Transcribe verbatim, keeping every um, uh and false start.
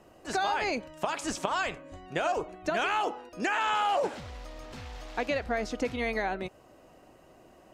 Fox is fine. Fox is fine. No, Don't no, no! I get it, Price. You're taking your anger out of me.